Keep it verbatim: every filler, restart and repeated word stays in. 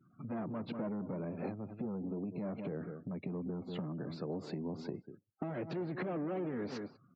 that much better, but I have a feeling the week after might get a little bit stronger, so we'll see, we'll see. All right, there's a crowd, Raiders.